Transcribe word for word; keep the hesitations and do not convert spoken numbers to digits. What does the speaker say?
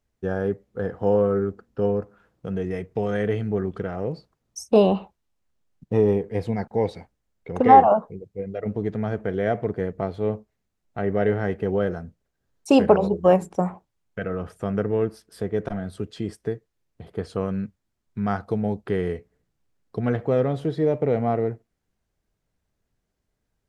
ya hay eh, Hulk, Thor, donde ya hay poderes involucrados, Sí, eh, es una cosa. Que ok, claro. le pueden dar un poquito más de pelea porque de paso hay varios ahí que vuelan. Sí, por Pero, supuesto. pero los Thunderbolts, sé que también su chiste es que son más como que, como el Escuadrón Suicida, pero de Marvel.